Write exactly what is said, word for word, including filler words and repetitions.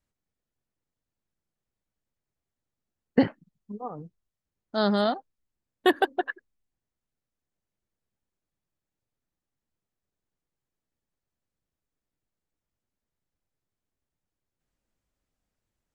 Bom. Aham.